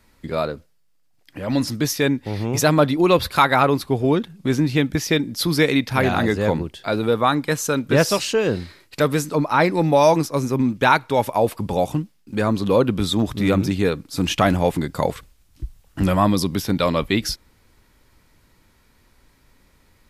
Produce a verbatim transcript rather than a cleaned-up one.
gerade. Wir haben uns ein bisschen, mhm. ich sag mal, die Urlaubskrage hat uns geholt. Wir sind hier ein bisschen zu sehr in Italien ja, angekommen. Sehr gut. Also wir waren gestern bis... Ja, ist doch schön. Ich glaube, wir sind um ein Uhr morgens aus so einem Bergdorf aufgebrochen. Wir haben so Leute besucht, die mhm. haben sich hier so einen Steinhaufen gekauft. Und dann waren wir so ein bisschen da unterwegs.